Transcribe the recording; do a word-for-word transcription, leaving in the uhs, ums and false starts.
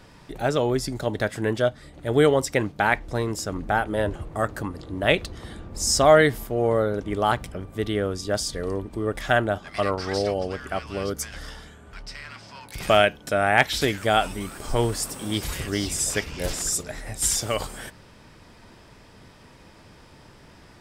As always, you can call me Tetra Ninja, and we are once again back playing some Batman Arkham Knight. Sorry for the lack of videos yesterday. We were, we were kind of on a roll with the uploads, but uh, I actually got the post E three sickness, so